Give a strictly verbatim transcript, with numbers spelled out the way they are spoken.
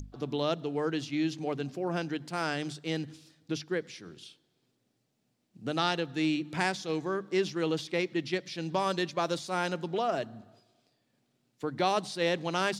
the blood. The word is used more than four hundred times in the Scriptures. The night of the Passover, Israel escaped Egyptian bondage by the sign of the blood. For God said, when I